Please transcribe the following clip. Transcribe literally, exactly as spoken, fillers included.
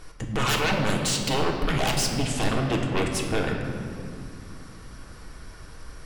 The buffalo might still perhaps be found at Whitesburg.